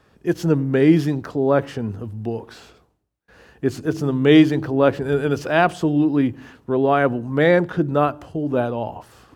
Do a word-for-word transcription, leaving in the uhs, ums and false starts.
It's an amazing collection of books. It's, it's an amazing collection, and, and it's absolutely reliable. Man could not pull that off.